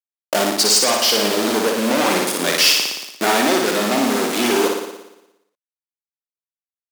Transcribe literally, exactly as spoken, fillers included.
um, to start showing a little bit more information. Now, I know that a number of you